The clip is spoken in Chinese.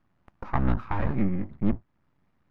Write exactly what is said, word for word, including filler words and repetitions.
他们还与一